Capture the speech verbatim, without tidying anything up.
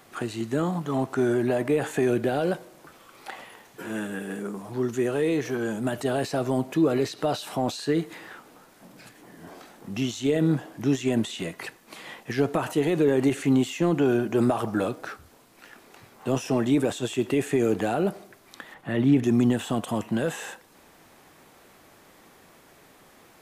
Président, donc euh, la guerre féodale, euh, vous le verrez, je m'intéresse avant tout à l'espace français dixième, douzième siècle. Je partirai de la définition de, de Marc Bloch dans son livre « La société féodale », un livre de mille neuf cent trente-neuf.